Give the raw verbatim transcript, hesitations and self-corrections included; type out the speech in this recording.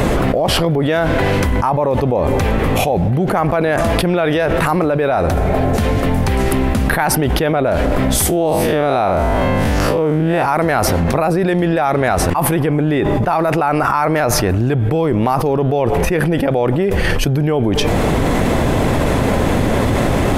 Oshig'i bo'lgan обороти bor. Xo'p, bu kompaniya kimlarga ta'minlab beradi? Kosmik kemalar, suv kemalari, armiyasi, Braziliya milliy armiyasi, Afrika milliy davlatlarining armiyasiga Liboy motori bor, texnika borki, shu dunyo bo'yicha